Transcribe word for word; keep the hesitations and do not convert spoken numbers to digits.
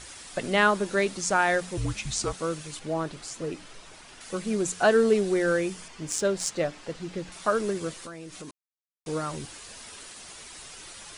But now the great desire for which he suffered was want of sleep, for he was utterly weary and so stiff that he could hardly refrain from groan.